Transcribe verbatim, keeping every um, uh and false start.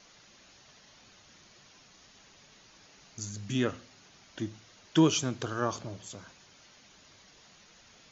сбер ты точно трахнулся